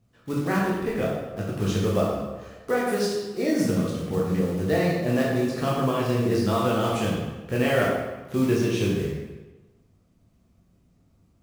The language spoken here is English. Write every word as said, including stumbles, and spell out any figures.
with rapid pickup at the push of a button. Breakfast is the most important meal of the day, and that means compromising is not an option. Panera, food as it should be.